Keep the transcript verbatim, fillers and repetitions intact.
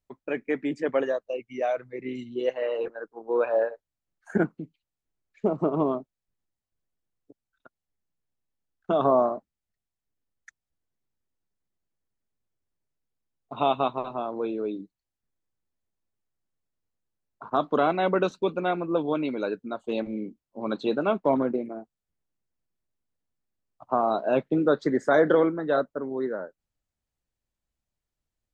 Truck के पीछे पड़ जाता है कि यार मेरी ये है, मेरे को वो है। हाँ। हाँ हाँ हाँ हाँ हाँ, वही वही। हाँ पुराना है, बट उसको इतना मतलब वो नहीं मिला जितना फेम होना चाहिए था ना कॉमेडी में। हाँ एक्टिंग तो अच्छी थी, साइड रोल में ज्यादातर वो ही रहा है।